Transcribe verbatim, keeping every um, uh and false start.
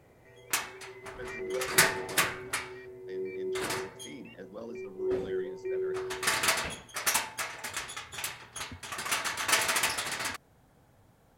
In, in twenty sixteen, as well as the rural areas that are.